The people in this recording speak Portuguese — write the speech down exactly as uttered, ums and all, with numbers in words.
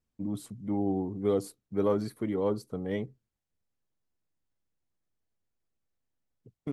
do, do Veloz- Velozes e Furiosos também.